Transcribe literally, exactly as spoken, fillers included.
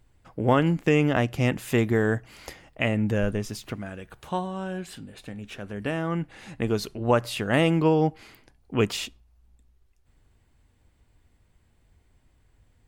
One thing I can't figure, and uh, there's this dramatic pause, and they're staring each other down, and he goes, "What's your angle?" Which